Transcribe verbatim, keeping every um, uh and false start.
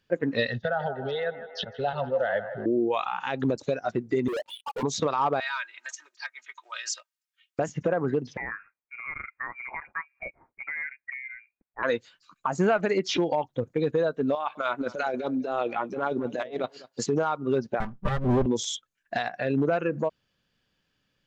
الفرقه هجوميا شكلها مرعب واجمد فرقه في الدنيا، نص ملعبها يعني الناس اللي بتهاجم فيه كويسه، بس فرقه من غير دفاع يعني حاسسها فرقه شو اكتر، فكره فرقه اللي هو احنا احنا فرقه جامده عندنا اجمد لعيبه بس بنلعب من غير دفاع من غير نص. آه المدرب